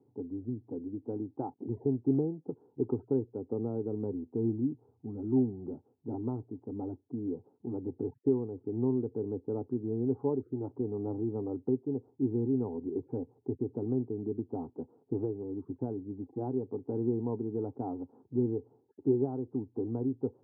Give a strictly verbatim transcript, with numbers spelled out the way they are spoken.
di vita, di vitalità, di sentimento, è costretta a tornare dal marito e lì una lunga, drammatica malattia, una depressione che non le permetterà più di venire fuori fino a che non arrivano al pettine i veri nodi, e cioè che si è talmente indebitata che vengono gli ufficiali giudiziari a portare via i mobili della casa, deve spiegare tutto, il marito